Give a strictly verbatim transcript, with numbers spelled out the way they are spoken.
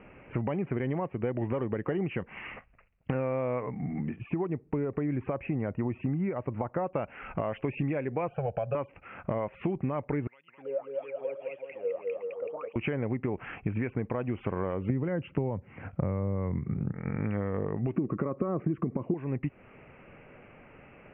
в больнице, в реанимации, дай бог здоровья Борису Каримовичу. Сегодня появились сообщения от его семьи, от адвоката, что семья Алибасова подаст в суд на производителя. Случайно выпил известный продюсер. Заявляет, что бутылка крота слишком похожа на питье.